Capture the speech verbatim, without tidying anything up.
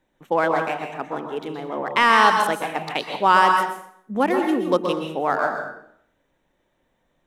before, like I have trouble engaging my lower abs, like I have tight quads. What are you looking for